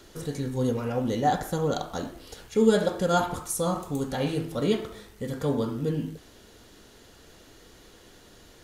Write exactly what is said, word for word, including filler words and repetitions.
كثرة الفوليوم على العملة لا أكثر ولا أقل. شو هذا الاقتراح باختصار؟ هو تعيين فريق يتكون من